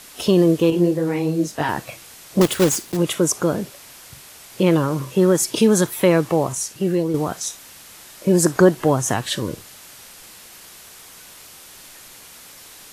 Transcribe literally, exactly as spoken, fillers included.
Keenan gave me the reins back, which was which was good. You know, he was he was a fair boss. He really was. He was a good boss, actually.